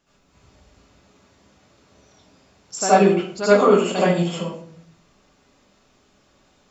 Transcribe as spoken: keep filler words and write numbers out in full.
салют закрой эту страницу